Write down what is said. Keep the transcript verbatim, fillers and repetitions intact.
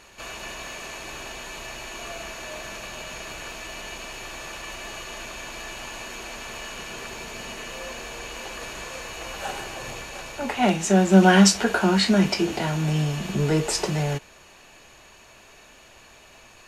Okay, so as a last precaution, I take down the lids to their